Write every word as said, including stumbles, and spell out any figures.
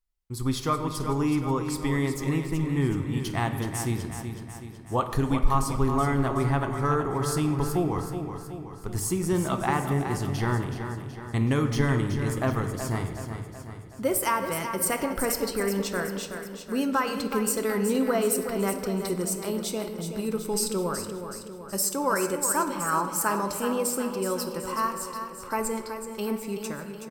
We struggle to believe we'll experience anything new each Advent season. What could we possibly learn that we haven't heard or seen before? But the season of Advent is a journey, and no journey is ever the same. This Advent at Second Presbyterian Church, we invite you to consider new ways of connecting to this ancient and beautiful story. A story that somehow simultaneously deals with the past, present, and future.